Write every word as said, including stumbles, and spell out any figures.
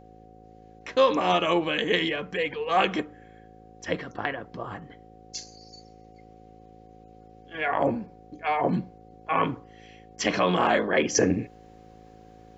Come on over here, you big lug. Take a bite of bun. Um, um, um, tickle my raisin.